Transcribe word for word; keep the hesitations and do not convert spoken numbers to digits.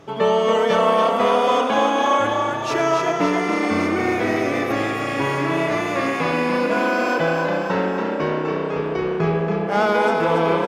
Glory of the Lord shall be revealed, and the